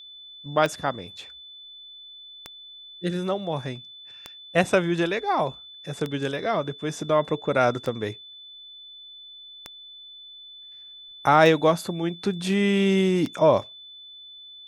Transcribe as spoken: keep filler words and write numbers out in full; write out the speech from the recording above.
basicamente. Eles não morrem. Essa build é legal. Essa build é legal. Depois você dá uma procurada também. Ah, eu gosto muito de. Ó,